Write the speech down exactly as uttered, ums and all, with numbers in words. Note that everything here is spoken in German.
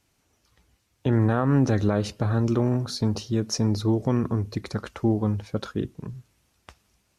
Im Namen der Gleichbehandlung sind hier Zensoren und Diktatoren vertreten.